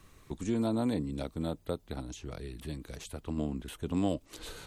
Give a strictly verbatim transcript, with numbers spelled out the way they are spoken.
ろくじゅうななねんに亡くなったって話は前回したと思うんですけども、